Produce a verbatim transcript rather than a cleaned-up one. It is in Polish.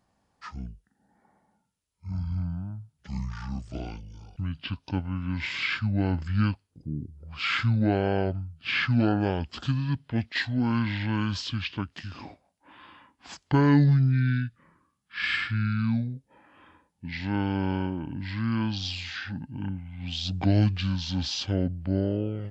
Mhm. Dojrzewania. Mnie ciekawi, wiesz, siła wieku, siła, siła lat. Kiedy ty poczułeś, że jesteś takich w pełni sił, że żyjesz w zgodzie ze sobą,